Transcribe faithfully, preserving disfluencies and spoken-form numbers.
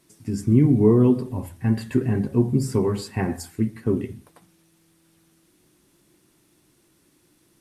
This new world of end-to-end open source hands-free coding.